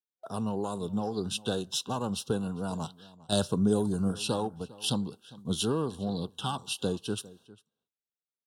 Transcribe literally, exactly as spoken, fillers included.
I know a lot of the northern states, a lot of them spending around a half a million or so, but some Missouri is one of the top states. Just